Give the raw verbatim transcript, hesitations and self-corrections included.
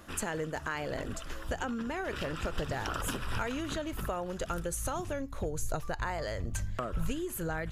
in the island. The American crocodiles are usually found on the southern coast of the island. These large